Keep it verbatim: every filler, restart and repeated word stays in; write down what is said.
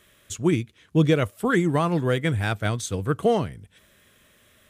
This week, we'll get a free Ronald Reagan half-ounce silver coin.